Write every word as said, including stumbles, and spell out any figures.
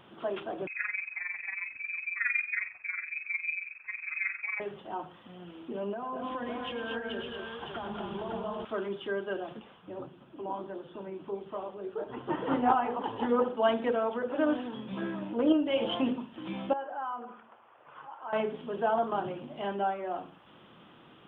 place I did. Uh, you know, no furniture, just I found some low furniture that, I, you know, belongs in a swimming pool probably, but, you know, I threw a blanket over it, but it was lean days. But um, I was out of money, and I, uh,